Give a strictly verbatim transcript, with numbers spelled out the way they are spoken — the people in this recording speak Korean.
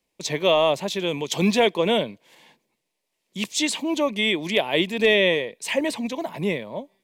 제가 사실은 뭐 전제할 거는 입시 성적이 우리 아이들의 삶의 성적은 아니에요.